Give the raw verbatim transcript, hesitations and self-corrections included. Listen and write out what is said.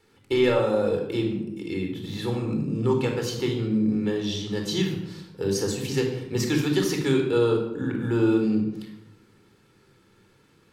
Et, euh, et, et disons, nos capacités imaginatives, euh, ça suffisait. Mais ce que je veux dire, c'est que euh, le,